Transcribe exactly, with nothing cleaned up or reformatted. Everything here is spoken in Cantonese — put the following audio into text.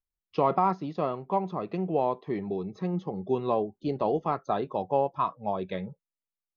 在巴士上，剛才經過屯門青松觀路，見到發仔哥哥拍外景。